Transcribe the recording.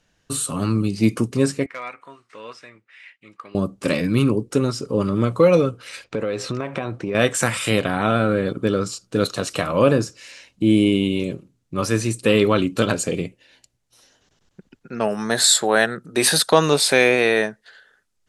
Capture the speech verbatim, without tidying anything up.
Zombies y tú tienes que acabar con todos en, en como tres minutos no sé, o no me acuerdo, pero es una cantidad exagerada de, de los, de los chasqueadores y no sé si esté igualito en la serie. No me suena. ¿Dices cuando se